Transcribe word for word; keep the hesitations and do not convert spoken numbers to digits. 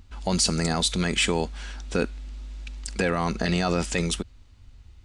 on something else to make sure that there aren't any other things